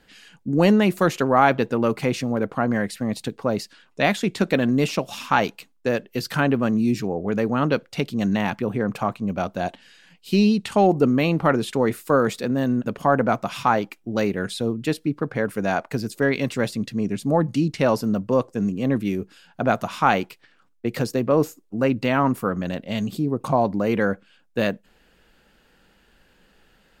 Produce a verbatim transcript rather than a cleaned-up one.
When they first arrived at the location where the primary experience took place, they actually took an initial hike that is kind of unusual, where they wound up taking a nap. You'll hear him talking about that. He told the main part of the story first, and then the part about the hike later. So just be prepared for that, because it's very interesting to me. There's more details in the book than the interview about the hike, because they both laid down for a minute, and he recalled later that